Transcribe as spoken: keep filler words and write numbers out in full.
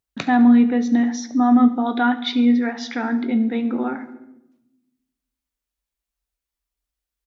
Family business, Mama Baldacci's restaurant in Bangor.